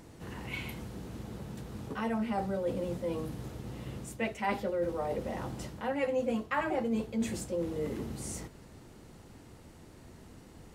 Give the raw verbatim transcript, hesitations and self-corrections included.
I don't have really anything spectacular to write about. I don't have anything, I don't have any interesting news.